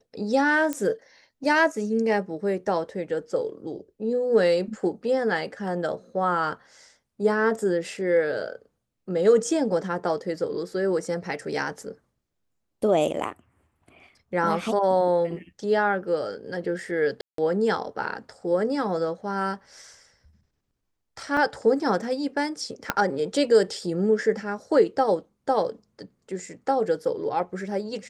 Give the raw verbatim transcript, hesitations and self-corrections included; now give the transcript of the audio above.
鸭子，鸭子应该不会倒退着走路，因为普遍来看的话，鸭子是没有见过它倒退走路，所以我先排除鸭子。对啦，那然还后第二个那就是鸵鸟吧。鸵鸟的话，它鸵鸟它一般情它啊，你这个题目是它会倒倒，就是倒着走路，而不是它一直